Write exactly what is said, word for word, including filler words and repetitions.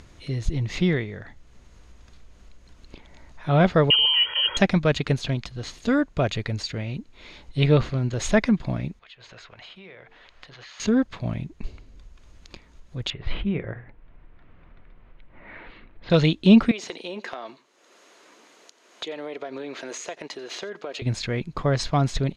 is inferior. However, with the second budget constraint to the third budget constraint, you go from the second point, which is this one here, to the third point, which is here. So the increase in income generated by moving from the second to the third budget constraint corresponds to an